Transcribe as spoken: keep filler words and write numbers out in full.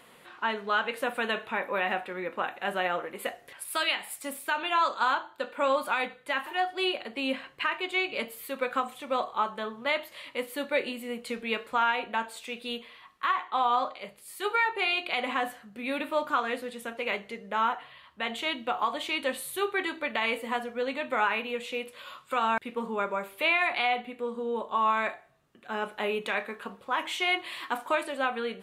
I love, except for the part where I have to reapply, as I already said. So yes, to sum it all up, the pros are definitely the packaging. It's super comfortable on the lips. It's super easy to reapply, not streaky at all. It's super opaque and it has beautiful colors, which is something I did not mention, but all the shades are super duper nice. It has a really good variety of shades for people who are more fair and people who are of a darker complexion. Of course, there's not really